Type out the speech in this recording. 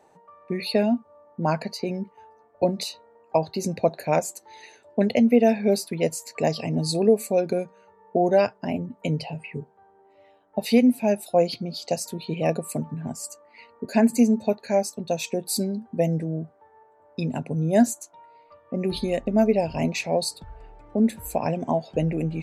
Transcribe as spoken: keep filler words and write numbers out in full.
Bücher, Marketing und auch diesen Podcast. Und entweder hörst du jetzt gleich eine Solo-Folge oder ein Interview. Auf jeden Fall freue ich mich, dass du hierher gefunden hast. Du kannst diesen Podcast unterstützen, wenn du ihn abonnierst, wenn du hier immer wieder reinschaust und vor allem auch, wenn du in die